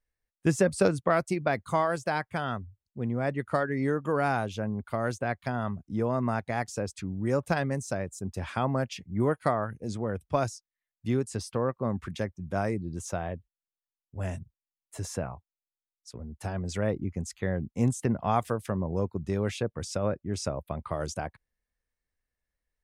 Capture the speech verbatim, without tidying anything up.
This episode is brought to you by Cars dot com. When you add your car to your garage on Cars dot com, you'll unlock access to real-time insights into how much your car is worth, plus view its historical and projected value to decide when to sell. So when the time is right, you can secure an instant offer from a local dealership or sell it yourself on Cars dot com.